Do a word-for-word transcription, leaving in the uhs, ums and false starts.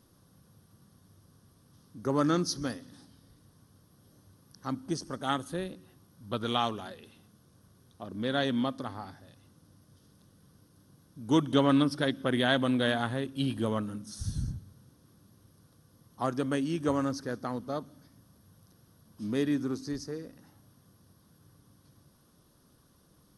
Governance में हम किस प्रकार से बदलाव लाए, और मेरा ये मत रहा है गुड गवर्नेंस का एक पर्याय बन गया है ई गवर्नेंस। और जब मैं ई गवर्नेंस कहता हूं तब मेरी दृष्टि से